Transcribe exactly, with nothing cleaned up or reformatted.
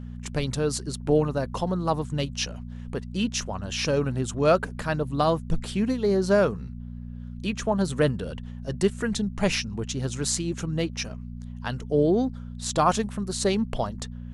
Each painters is born of their common love of nature, but each one has shown in his work a kind of love peculiarly his own. Each one has rendered a different impression which he has received from nature, and all, starting from the same point,